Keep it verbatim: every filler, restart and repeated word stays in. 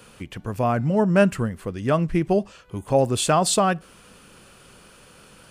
to provide more mentoring for the young people who call the Southside